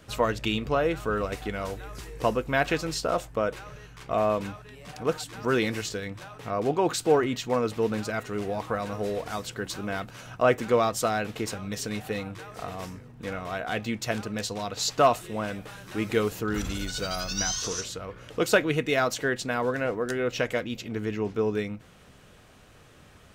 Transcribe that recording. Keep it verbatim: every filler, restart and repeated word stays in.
as far as gameplay for like, you know, public matches and stuff, but um, it looks really interesting. Uh, we'll go explore each one of those buildings after we walk around the whole outskirts of the map. I like to go outside in case I miss anything. Um, you know, I, I do tend to miss a lot of stuff when we go through these uh, map tours. So looks like we hit the outskirts now. We're gonna we're gonna go check out each individual building.